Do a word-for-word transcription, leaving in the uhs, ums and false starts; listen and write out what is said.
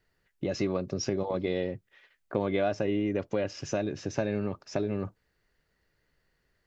Y así, pues entonces como que, como que vas ahí, después se sale, se salen unos, salen unos